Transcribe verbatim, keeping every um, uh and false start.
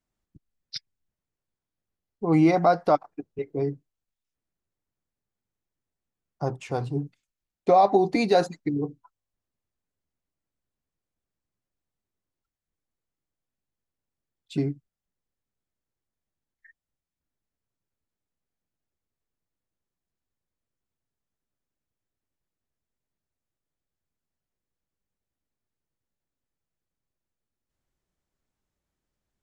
तो ये बात तो आपने सही कही। अच्छा जी। तो आप ऊटी जा सकते हो। जी।